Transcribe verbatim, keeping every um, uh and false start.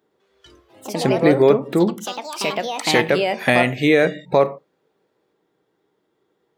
Simply, Simply go, go to setup, setup, and, and here for